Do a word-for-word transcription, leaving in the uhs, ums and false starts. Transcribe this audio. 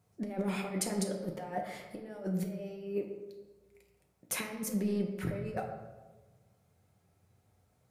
they have a hard time dealing with that. You know, they tend to be pretty